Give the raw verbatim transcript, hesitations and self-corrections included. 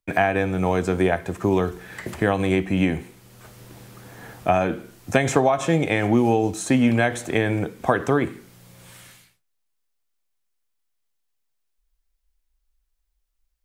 and add in the noise of the active cooler here on the A P U. Uh, thanks for watching, and we will see you next in part three.